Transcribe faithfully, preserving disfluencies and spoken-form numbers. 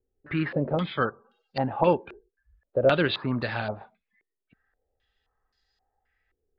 peace and comfort and hope that others seem to have.